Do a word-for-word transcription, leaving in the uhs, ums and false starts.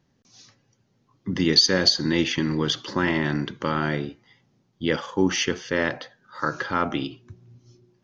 The assassination was planned by Yehoshafat Harkabi.